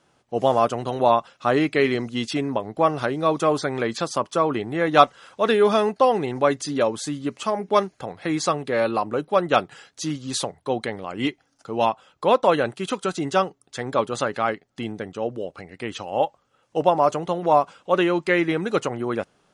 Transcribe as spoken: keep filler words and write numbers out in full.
奧巴馬總統話，喺紀念二戰盟軍喺歐洲勝利七十週年呢一日，我哋要向當年為自由事業參軍同犧牲嘅男女軍人致以崇高敬禮。佢話，嗰一代人結束咗戰爭，拯救咗世界，奠定咗和平嘅基礎。奧巴馬總統話，我哋要紀念呢個重要嘅日